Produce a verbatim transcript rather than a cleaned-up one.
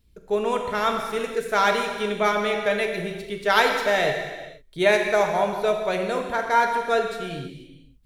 कोनो ठाम सिल्क साड़ी किनबामे कनेक हिचकिचाइ छै, किएक तऽ हमसभ पहिनहुँ ठका चुकल छी।